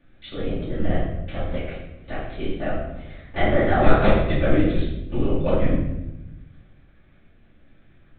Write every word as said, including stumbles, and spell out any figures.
actually into the Celtic stuff too. So, and then I'll, yeah, I, if I may, just a little plug in.